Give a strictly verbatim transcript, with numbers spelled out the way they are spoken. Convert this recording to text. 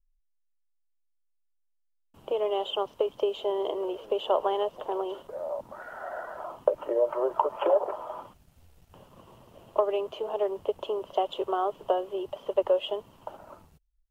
The International Space Station in the Space Shuttle Atlantis, currently orbiting two hundred fifteen statute miles above the Pacific Ocean.